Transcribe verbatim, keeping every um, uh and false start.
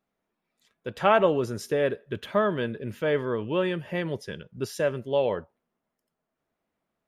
The title was instead determined in favor of William Hamilton, the seventh Lord.